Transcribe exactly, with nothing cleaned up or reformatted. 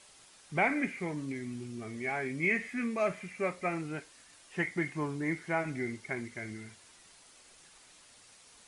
Ben mi sorumluyum bundan? Yani niye sizin bazı suratlarınızı çekmek zorundayım falan diyorum kendi kendime.